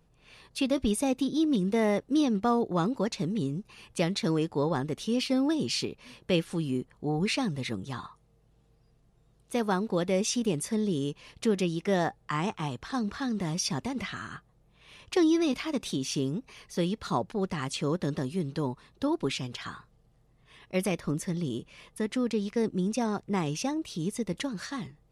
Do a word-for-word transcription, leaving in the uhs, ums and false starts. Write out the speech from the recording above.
取得比赛第一名的面包王国臣民将成为国王的贴身卫士，被赋予无上的荣耀。在王国的西点村里住着一个矮矮胖胖的小蛋挞，正因为他的体型，所以跑步、打球等等运动都不擅长。而在同村里则住着一个名叫奶香蹄子的壮汉，